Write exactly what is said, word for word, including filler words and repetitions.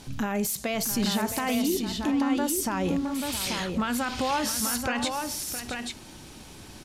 A espécie a já está aí já e manda tá saia. Mas após, Mas após praticar